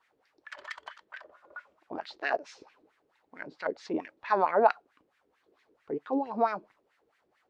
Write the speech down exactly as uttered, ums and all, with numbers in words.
Watch this. We're going to start seeing it. Power up. Pretty cool, wow.